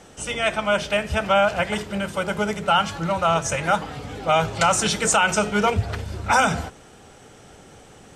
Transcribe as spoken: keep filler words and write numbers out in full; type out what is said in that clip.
Ich singe euch einmal ein Ständchen, weil eigentlich bin ich voll der gute Gitarrenspieler und auch Sänger. War klassische Gesangsausbildung.